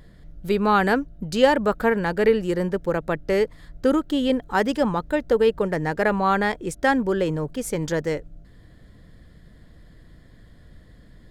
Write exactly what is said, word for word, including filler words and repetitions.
விமானம் டியார்பக்கர் நகரில் இருந்து புறப்பட்டு துருக்கியின் அதிக மக்கள் தொகை கொண்ட நகரமான இஸ்தான்புல்லை நோக்கி சென்றது.